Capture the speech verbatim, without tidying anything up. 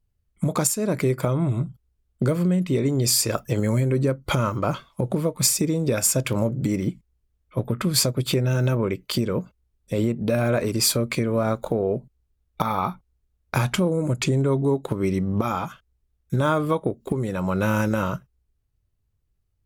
Mu kaseera ke kamu gavumenti yalinnyisa emiwendo gya ppamba okuva ku siringi asatu mu bbiri okutuusa ku kinaana buli kilo ey'eddaala erisookerwako A ate ow'omutindo ogwokubiri B n'ava ku kkumi na munaana